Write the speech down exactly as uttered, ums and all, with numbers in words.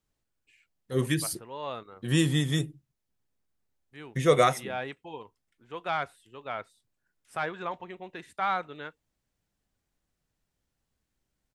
Eu vi, do Barcelona. vi, vi, vi. Viu? Vi jogaço, E mano. aí, pô, jogaço, jogaço. Saiu de lá um pouquinho contestado, né?